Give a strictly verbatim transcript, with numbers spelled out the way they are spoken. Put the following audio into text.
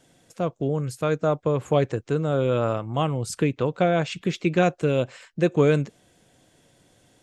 Asta cu un startup foarte tânăr, Manu Scrito, care a și câștigat de curând